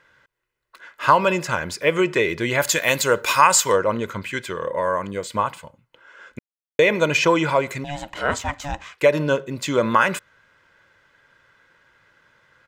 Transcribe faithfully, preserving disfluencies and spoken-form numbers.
How many times every day do you have to enter a password on your computer or on your smartphone? Today I'm going to show you how you can use a password to get in the, into a mindful